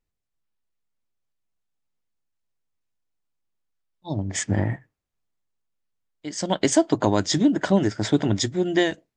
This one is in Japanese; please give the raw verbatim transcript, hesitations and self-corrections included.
そうなんですね。え、その餌とかは自分で買うんですか？それとも自分で